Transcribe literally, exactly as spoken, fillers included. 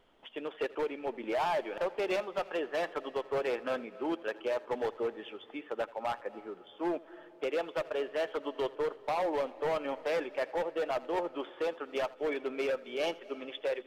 no setor imobiliário. Então teremos a presença do doutor Hernani Dutra, que é promotor de justiça da comarca de Rio do Sul. Teremos a presença do doutor Paulo Antônio Telli, que é coordenador do Centro de Apoio do Meio Ambiente do Ministério